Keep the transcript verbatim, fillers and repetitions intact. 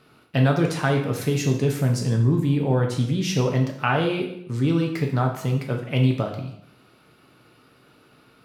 another type of facial difference in a movie or a T V show, and I really could not think of anybody.